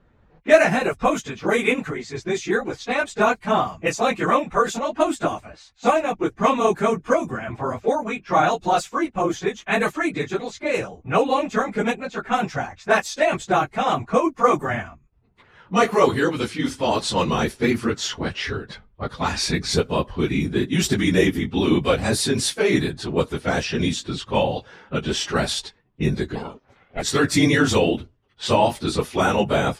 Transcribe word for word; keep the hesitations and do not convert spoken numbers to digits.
Get ahead of postage rate increases this year with Stamps dot com. It's like your own personal post office. Sign up with promo code PROGRAM for a four-week trial plus free postage and a free digital scale. No long-term commitments or contracts. That's Stamps dot com, code PROGRAM. Mike Rowe here with a few thoughts on my favorite sweatshirt. A classic zip-up hoodie that used to be navy blue but has since faded to what the fashionistas call a distressed indigo. It's thirteen years old, soft as a flannel bath